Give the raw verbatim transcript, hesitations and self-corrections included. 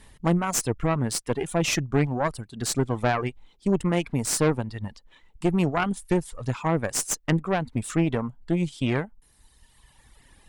My master promised that if I should bring water to this little valley, he would make me a servant in it, give me one-fifth of the harvests, and grant me freedom. Do you hear?"